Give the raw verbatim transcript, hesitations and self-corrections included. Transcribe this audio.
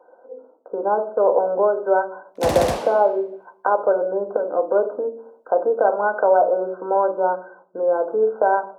kinachoongozwa na Daktari Apollo Milton Obote katika mwaka wa elfu moja mia tisa